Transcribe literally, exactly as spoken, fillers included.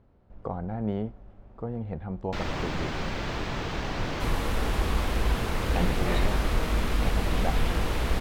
ก่อนหน้านี้ก็ยังเห็นทำตัวปกติอยู่แต่